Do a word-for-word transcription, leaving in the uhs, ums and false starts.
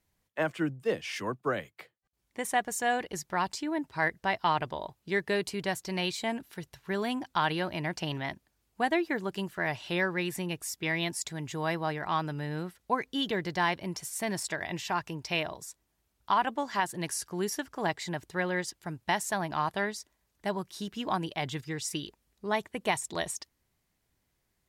after this short break. This episode is brought to you in part by Audible, your go-to destination for thrilling audio entertainment. Whether you're looking for a hair-raising experience to enjoy while you're on the move or eager to dive into sinister and shocking tales, Audible has an exclusive collection of thrillers from best-selling authors that will keep you on the edge of your seat, like The Guest List.